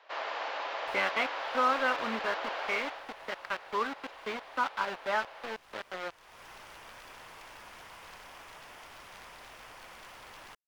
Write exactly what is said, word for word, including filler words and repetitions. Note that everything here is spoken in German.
Der Rektor der Universität ist der katholische Priester Alberto Ferrer.